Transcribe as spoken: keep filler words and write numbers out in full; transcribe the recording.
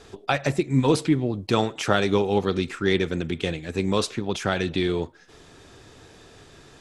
I, I think most people don't try to go overly creative in the beginning. I think most people try to do